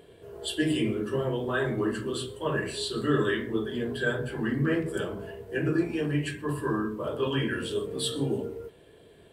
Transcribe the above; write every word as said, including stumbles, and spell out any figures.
Speaking the tribal language was punished severely with the intent to remake them into the image preferred by the leaders of the school.